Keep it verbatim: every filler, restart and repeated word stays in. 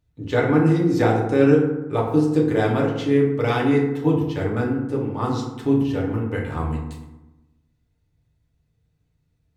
German ہٕنٛدۍ زِیٛادٕ تر لفٕظ تہٕ گرٛامر چھِ پرٛانہِ تھوٚد جرمن تہٕ منٛز تھوٚد جرمن پٮ۪ٹھٕ آمٕتۍ۔